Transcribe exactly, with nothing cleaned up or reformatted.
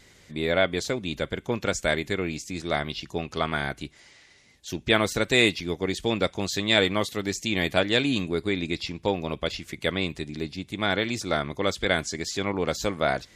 e Arabia Saudita per contrastare i terroristi islamici conclamati. Sul piano strategico corrisponde a consegnare il nostro destino ai taglialingue, quelli che ci impongono pacificamente di legittimare l'Islam, con la speranza che siano loro a salvarci